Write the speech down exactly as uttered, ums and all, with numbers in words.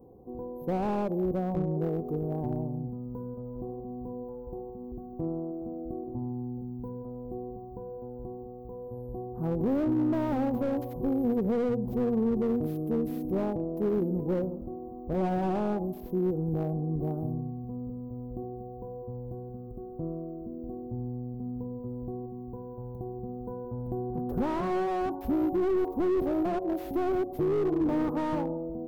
Started on the ground. I will my voice be heard through this distracted world, but I always feel undone. I cry out to you, please let me say to my heart.